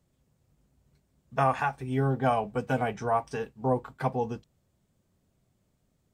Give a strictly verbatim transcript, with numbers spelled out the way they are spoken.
about half a year ago, but then I dropped it, broke a couple of the